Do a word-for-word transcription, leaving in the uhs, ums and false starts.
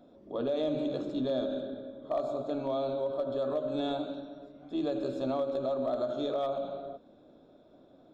ولا ينفي الاختلاف، خاصة وقد جربنا طيلة السنوات الأربع الأخيرة